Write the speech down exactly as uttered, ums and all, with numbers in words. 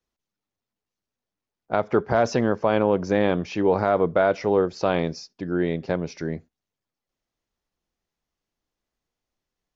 After passing her final exam, she will have a Bachelor of Science degree in chemistry.